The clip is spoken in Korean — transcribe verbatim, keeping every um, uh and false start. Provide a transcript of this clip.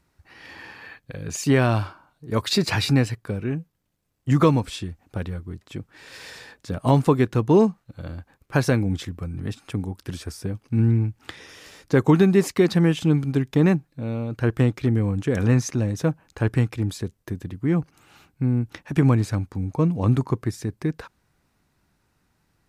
시아 역시 자신의 색깔을 유감없이 발휘하고 있죠. 자, Unforgettable 팔삼공칠 번님의 신청곡 들으셨어요. 음, 자, 골든디스크에 참여해주시는 분들께는 어, 달팽이 크림의 원조 엘렌슬라에서 달팽이 크림 세트 드리고요. 음, 해피머니 상품권, 원두커피 세트,